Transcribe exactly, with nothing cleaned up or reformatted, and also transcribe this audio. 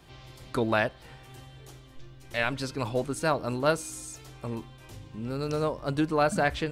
Golett. And I'm just gonna hold this out unless... Um, no, no, no, no. Undo the last action.